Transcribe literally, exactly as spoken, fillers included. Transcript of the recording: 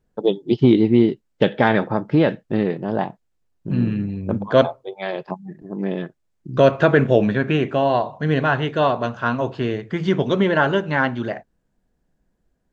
ก็เป็นวิธีที่พี่จัดการกับความเครียดเออนั่นแหละอือืมมแล้วบอสก็ อะเป็นไงทำไงทำไงอะก็ถ้าเป็นผมใช่ไหมพี่ก็ไม่มีอะไรมากพี่ก็บางครั้งโอเคคือจริงๆผมก็มีเวลาเลิกงานอยู่แหละ